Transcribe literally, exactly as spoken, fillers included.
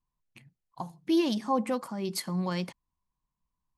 哦，毕业以后就可以成为